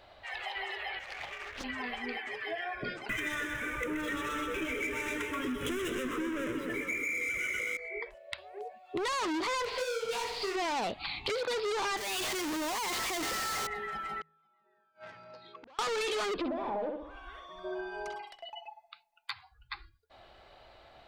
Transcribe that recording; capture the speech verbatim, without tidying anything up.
No, you had food yesterday. Just because you have anything left has... What are we doing today?